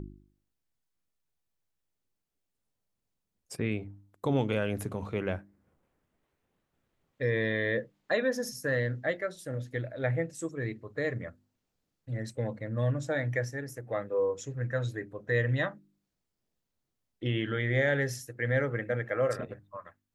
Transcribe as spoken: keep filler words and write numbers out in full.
Sí. ¿Cómo que alguien se congela? Eh, hay veces, eh, hay casos en los que la, la gente sufre de hipotermia. Es como que no, no saben qué hacer este, cuando sufren casos de hipotermia y lo ideal es este, primero brindarle calor a la Sí. persona.